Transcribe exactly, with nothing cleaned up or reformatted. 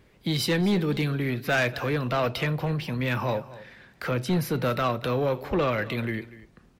一些密度定律在投影到天空平面后，可近似得到德沃库勒尔定律。